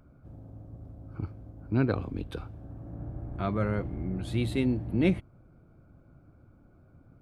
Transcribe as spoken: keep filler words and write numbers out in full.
Nedalo mi to. Aber Sie sind nicht